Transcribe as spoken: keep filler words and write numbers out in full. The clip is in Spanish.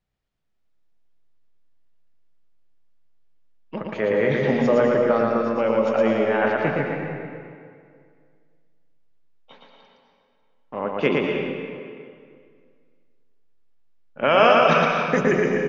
Ok, vamos a ver qué tantos podemos adivinar. Ok. Ah.